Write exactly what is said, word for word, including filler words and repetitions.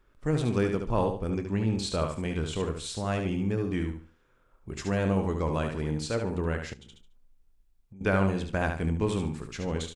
Presently the pulp and the green stuff made a sort of slimy mildew, which ran over Golightly in several directions, down his back and bosom for choice.